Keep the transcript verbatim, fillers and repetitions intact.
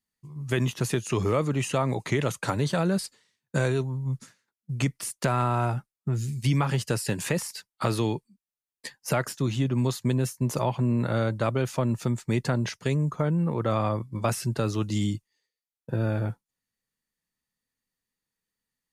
wenn ich das jetzt so höre, würde ich sagen, okay, das kann ich alles. Äh, gibt's da, wie mache ich das denn fest? Also sagst du hier, du musst mindestens auch ein äh, Double von fünf Metern springen können? Oder was sind da so die... Äh